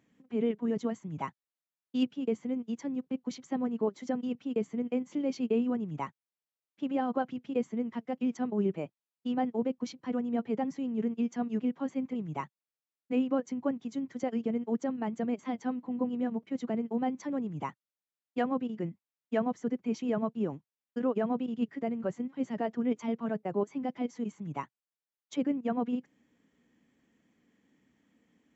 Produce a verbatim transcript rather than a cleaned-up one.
배를 보여주었습니다. 이피에스는 이천육백구십삼 원이고 추정 이피에스는 엔 에이 원입니다. 피비알과 비피에스는 각각 일 점 오일 배, 이만 오백구십팔 원이며 배당 수익률은 일 점 육일 퍼센트입니다. 네이버 증권 기준 투자 의견은 오 점 만점에 사 점 공공이며 목표 주가는 오만 천 원입니다. 영업이익은 영업소득 대시 영업비용으로 영업이익이 크다는 것은 회사가 돈을 잘 벌었다고 생각할 수 있습니다. 최근 영업이익